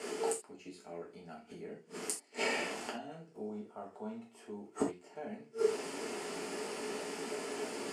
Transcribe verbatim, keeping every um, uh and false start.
which is our inner ear, and we are going to return